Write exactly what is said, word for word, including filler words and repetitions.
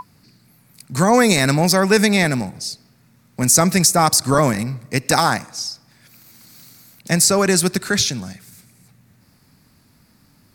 Growing animals are living animals. When something stops growing, it dies. And so it is with the Christian life.